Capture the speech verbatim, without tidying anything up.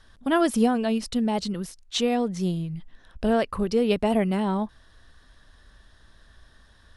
When I was young, I used to imagine it was Geraldine, but I like Cordelia better now.